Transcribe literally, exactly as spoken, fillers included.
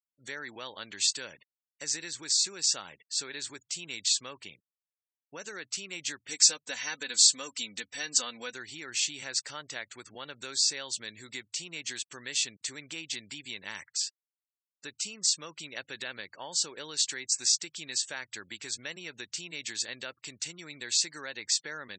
very well understood. As it is with suicide, so it is with teenage smoking. Whether a teenager picks up the habit of smoking depends on whether he or she has contact with one of those salesmen who give teenagers permission to engage in deviant acts. The teen smoking epidemic also illustrates the stickiness factor because many of the teenagers end up continuing their cigarette experiment